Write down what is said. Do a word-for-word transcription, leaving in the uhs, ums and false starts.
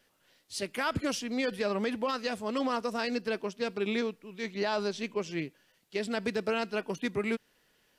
Σε κάποιο σημείο της διαδρομής μπορεί να διαφωνούμε αν αυτό θα είναι τριαντάφινη Απριλίου του δύο χιλιάδες είκοσι και εσείς να πείτε πρέπει να είναι τριαντάφινη Απριλίου